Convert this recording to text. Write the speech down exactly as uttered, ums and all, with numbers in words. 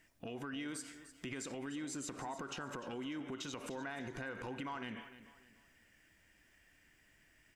Overuse, because overuse is the proper term for O U, which is a format in competitive Pokemon, and